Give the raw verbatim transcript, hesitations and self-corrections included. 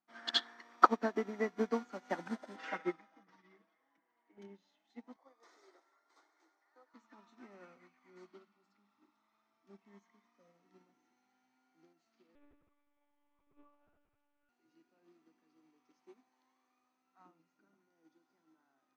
Quand t'as des lunettes dedans, ça sert beaucoup, ça fait beaucoup bouger. Et j'ai beaucoup aimé celui-là. Ça, c'est ce qu'on dit euh, de, de l'autre Swift. Donc, le Swift, euh, il est massif. Donc, euh, j'ai pas eu l'occasion de le tester. Ah, oui, comme euh, Joker m'a